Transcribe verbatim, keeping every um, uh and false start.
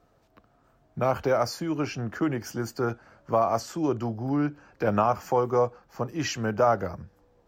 Nach der assyrischen Königsliste war Assur-Dugul der Nachfolger von Išme-Dagan.